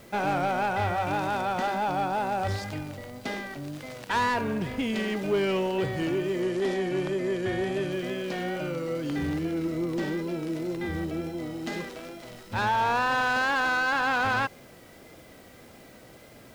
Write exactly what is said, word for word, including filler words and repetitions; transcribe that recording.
Ask, and he will hear you. Ask